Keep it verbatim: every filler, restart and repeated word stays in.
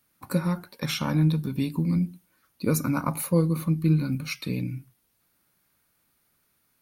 Abgehackt erscheinende Bewegungen, die aus einer Abfolge von Bildern bestehen.